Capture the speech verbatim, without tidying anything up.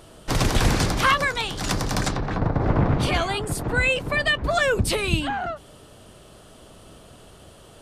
Cover me! Killing spree for the blue team!